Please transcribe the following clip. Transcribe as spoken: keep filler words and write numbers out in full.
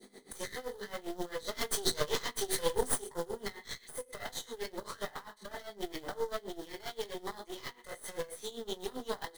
انتقالها لمواجهة جائحة فيروس كورونا ست أشهر أخرى اعتبارا من الأول من يناير الماضي حتى الثلاثين من يونيو